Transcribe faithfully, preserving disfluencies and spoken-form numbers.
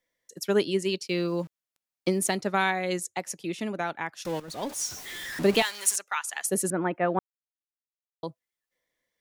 It's really easy to incentivize execution without actual results. But again, this is a process. This isn't like a one